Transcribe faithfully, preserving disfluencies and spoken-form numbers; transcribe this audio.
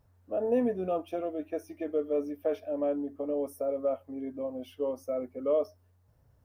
من نمیدونم چرا به کسی که به وظیفش عمل میکنه و سر وقت میره دانشگاه و سر کلاس